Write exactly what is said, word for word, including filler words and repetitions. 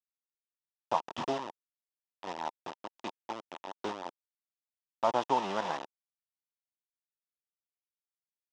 สองทุ่มนะครับปิดทุ่มทุ่มเพราะถ้าช่วงนี้วันไหน